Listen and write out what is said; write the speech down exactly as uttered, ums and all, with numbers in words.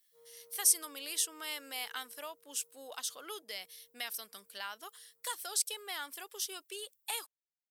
Θα συνομιλήσουμε με ανθρώπους που ασχολούνται με αυτόν τον κλάδο, καθώς και με ανθρώπους οι οποίοι έχουν